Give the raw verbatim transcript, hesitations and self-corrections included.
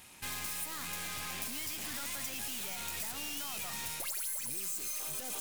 さあ ミュージックドットジェーピー でダウンロード ミュージックドット